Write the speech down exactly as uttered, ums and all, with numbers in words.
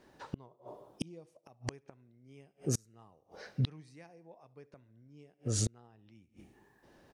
Но Иов об этом не знал. Друзья его об этом не знали.